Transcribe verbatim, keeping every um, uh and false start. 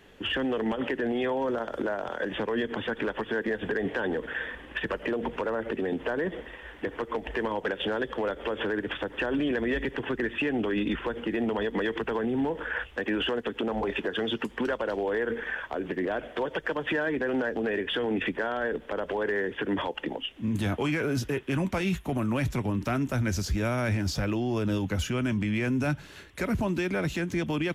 normal que ha tenido la, la, el desarrollo espacial que la Fuerza Aérea tiene hace treinta años. Se partieron con programas experimentales, después con temas operacionales como el actual satélite Fuerza Charlie, y a medida que esto fue creciendo y, y fue adquiriendo mayor, mayor protagonismo, la institución efectuó una modificación de su estructura para poder albergar todas estas capacidades y dar una, una dirección unificada para poder eh, ser más óptimos. Ya, oiga, en un país como el nuestro, con tantas necesidades en salud, en educación, en vivienda, ¿qué responderle a la gente que podría